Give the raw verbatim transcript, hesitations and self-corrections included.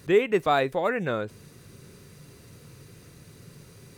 They despise foreigners.